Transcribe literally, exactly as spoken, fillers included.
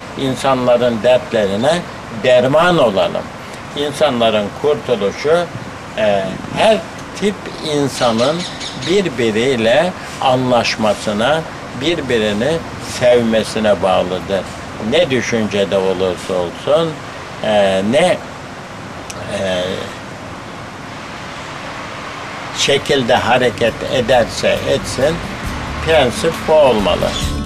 İnsanların dertlerine derman olalım. İnsanların kurtuluşu e, her tip insanın birbiriyle anlaşmasına, birbirini sevmesine bağlıdır. Ne düşüncede olursa olsun, e, ne e, şekilde hareket ederse etsin, prensip bu olmalı.